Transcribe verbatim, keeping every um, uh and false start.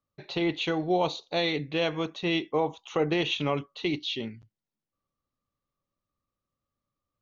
My teacher was a devotee of traditional teaching.